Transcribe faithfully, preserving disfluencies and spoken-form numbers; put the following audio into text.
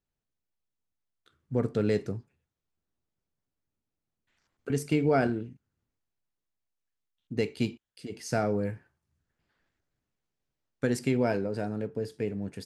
Bortoleto. Pero es que igual, de Kick, Kick Sour. Pero es que igual, o sea, no le puedes pedir mucho.